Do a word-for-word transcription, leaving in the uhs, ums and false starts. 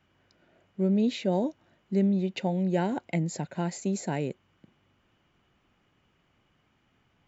Runme Shaw Lim Yi Yong Charles and Sarkasi Said